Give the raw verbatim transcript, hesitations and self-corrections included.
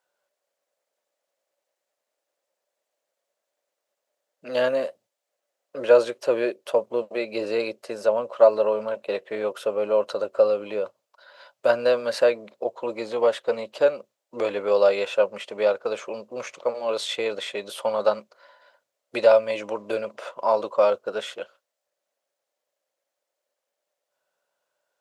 Yani, birazcık tabii toplu bir geziye gittiğin zaman kurallara uymak gerekiyor, yoksa böyle ortada kalabiliyor. Ben de mesela okul gezi başkanıyken böyle bir olay yaşanmıştı. Bir arkadaşı unutmuştuk ama orası şehir dışıydı. Sonradan bir daha mecbur dönüp aldık o arkadaşı.